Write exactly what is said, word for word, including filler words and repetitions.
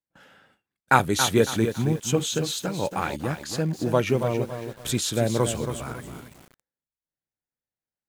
A vysvětlit mu, co se stalo a jak jsem uvažoval při svém rozhodování.